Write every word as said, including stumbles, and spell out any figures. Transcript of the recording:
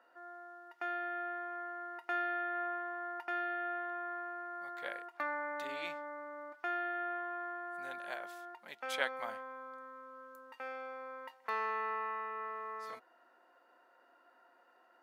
Okay, D, and then F. Let me check my... So